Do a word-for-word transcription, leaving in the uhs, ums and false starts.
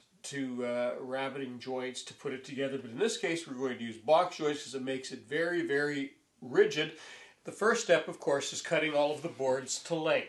to uh, rabbiting joints to put it together, but in this case we're going to use box joints because it makes it very, very rigid. The first step, of course, is cutting all of the boards to length.